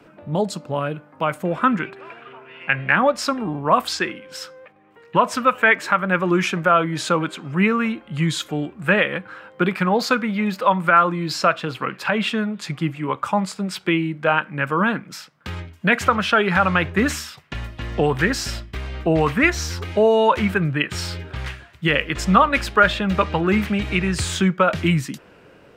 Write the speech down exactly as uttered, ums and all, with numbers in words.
multiplied by four hundred. And now it's some rough seas. Lots of effects have an evolution value, so it's really useful there, but it can also be used on values such as rotation to give you a constant speed that never ends. Next, I'm going to show you how to make this, or this, or this, or even this. Yeah, it's not an expression, but believe me, it is super easy.